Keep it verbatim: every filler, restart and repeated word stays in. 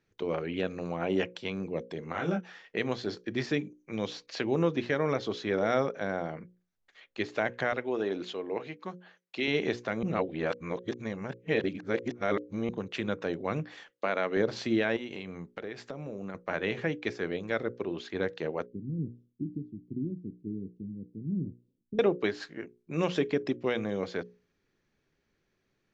Todavía no hay aquí en Guatemala. Hemos, es- dicen, nos, según nos dijeron la sociedad ah, que está a cargo del zoológico, que están aullando que tenemos que ir con China, Taiwán, para ver si hay en préstamo una pareja y que se venga a reproducir aquí a Guatemala y que su cría se quede aquí en Guatemala. Pero pues eh, no sé qué tipo de negocio.